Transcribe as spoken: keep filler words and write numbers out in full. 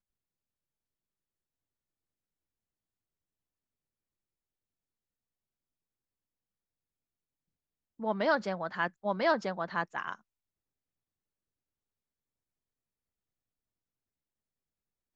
我没有见过他，我没有见过他砸。